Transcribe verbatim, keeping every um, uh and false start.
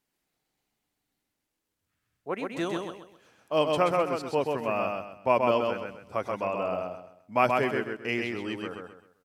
What are you, what are you doing? doing? Oh, I'm trying to find this quote from uh, Bob Melvin talking about uh, my favorite A's reliever.